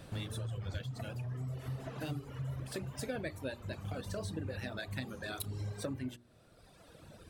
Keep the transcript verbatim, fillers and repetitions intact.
leaves those organisations go through. Um, so, so going back to that, that post, tell us a bit about how that came about. Some things.